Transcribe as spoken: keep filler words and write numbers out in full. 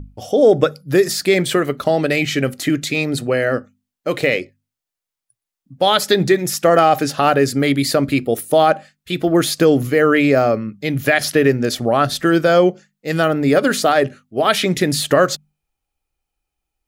a whole, but this game's sort of a culmination of two teams where, okay, Boston didn't start off as hot as maybe some people thought. People were still very um, invested in this roster, though. And then on the other side, Washington starts